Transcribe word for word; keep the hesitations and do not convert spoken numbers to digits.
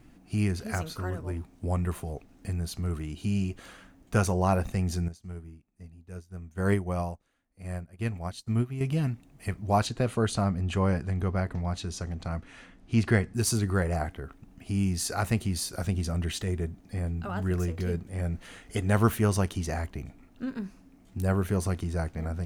He is He's absolutely incredible. wonderful in this movie. He does a lot of things in this movie, and he does them very well. And again, watch the movie again. Watch it that first time, enjoy it, then go back and watch it a second time. He's great. This is a great actor. He's, I think he's, I think he's understated and oh, really so good. Too. And it never feels like he's acting. Mm-mm. Never feels like he's acting. I think